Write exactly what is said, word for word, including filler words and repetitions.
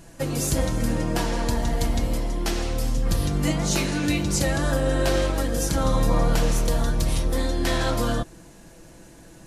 You said goodbye, that you returned when the storm was done, and now